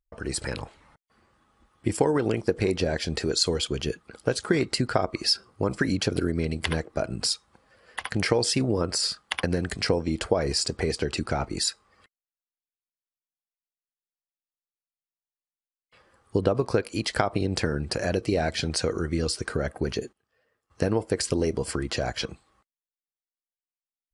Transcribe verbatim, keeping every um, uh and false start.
Properties panel. Before we link the page action to its source widget, let's create two copies, one for each of the remaining Connect buttons. Control C once, and then Control V twice to paste our two copies. We'll double-click each copy in turn to edit the action so it reveals the correct widget. Then we'll fix the label for each action.